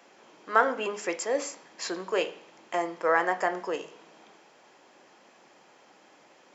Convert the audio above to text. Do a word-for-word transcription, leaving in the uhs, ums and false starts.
mung bean fritters, soon kueh, and Peranakan Kueh.